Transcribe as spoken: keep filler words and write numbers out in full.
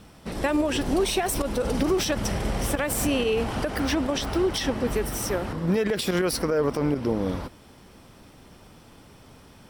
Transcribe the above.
Там, может, ну, сейчас вот дружат с Россией, так уже, может, лучше будет все. Мне легче живется, когда я об этом не думаю.